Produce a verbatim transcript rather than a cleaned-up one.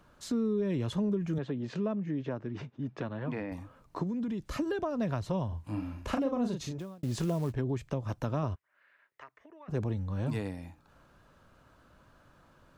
스의 여성들 중에서 이슬람주의자들이 있잖아요. 네. 그분들이 탈레반에 가서 음. 탈레반에서 진정한 이슬람을 배우고 싶다고 갔다가 다 포로가 돼버린 거예요. 네.